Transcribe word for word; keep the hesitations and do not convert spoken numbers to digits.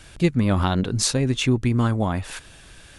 Give me your hand and say that you will be my wife.